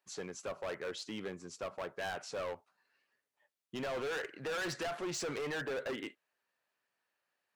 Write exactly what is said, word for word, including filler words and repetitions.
and stuff like, or Stevens and stuff like that. So, you know, there there is definitely some inner. De-